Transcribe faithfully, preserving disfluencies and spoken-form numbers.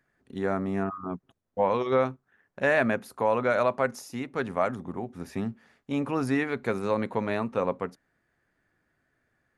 E a minha psicóloga, é, minha psicóloga, ela participa de vários grupos, assim, e inclusive, que às vezes ela me comenta, ela participa